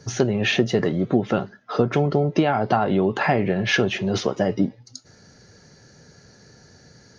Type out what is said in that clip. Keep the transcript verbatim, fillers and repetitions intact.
穆斯林世界的一部分和中东第二大犹太人社群的所在地。